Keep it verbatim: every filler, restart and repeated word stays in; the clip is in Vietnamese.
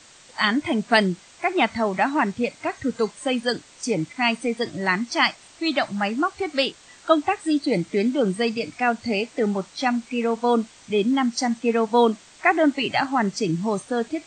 Án thành phần, các nhà thầu đã hoàn thiện các thủ tục xây dựng, triển khai xây dựng lán trại, huy động máy móc thiết bị, công tác di chuyển tuyến đường dây điện cao thế từ một trăm ki lô vôn đến năm trăm ki lô vôn. Các đơn vị đã hoàn chỉnh hồ sơ thiết